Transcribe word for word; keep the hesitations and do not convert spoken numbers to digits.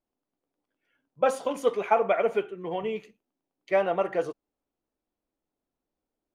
بس خلصت الحرب عرفت انه هونيك كان مركز